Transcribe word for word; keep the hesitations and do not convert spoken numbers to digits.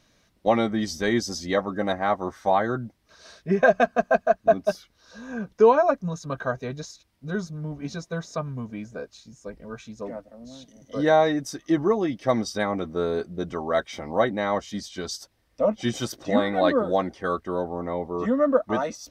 one of these days, is he ever going to have her fired? Yeah. It's... Though I like Melissa McCarthy, I just, there's movies, just there's some movies that she's like, where she's a... But... Yeah, it's, it really comes down to the, the direction. Right now, she's just... Don't, she's just playing remember, like one character over and over. Do you remember with, I,